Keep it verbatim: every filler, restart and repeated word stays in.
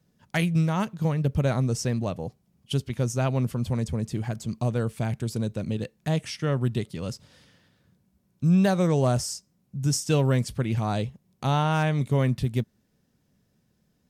I'm not going to put it on the same level, just because that one from twenty twenty-two had some other factors in it that made it extra ridiculous. Nevertheless, this still ranks pretty high. I'm going to give